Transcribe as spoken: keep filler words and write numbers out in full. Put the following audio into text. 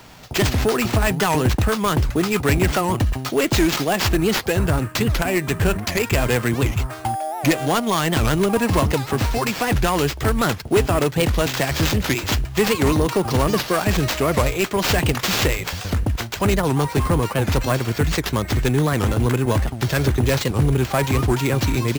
Just forty-five dollars per month when you bring your phone, which is less than you spend on Too Tired to Cook takeout every week. Get one line of unlimited welcome for forty-five dollars per month with AutoPay plus taxes and fees. Visit your local Columbus Verizon store by April second to save. twenty dollars monthly promo credits applied over thirty-six months with a new line on unlimited welcome. In times of congestion, unlimited five G and four G L T E may be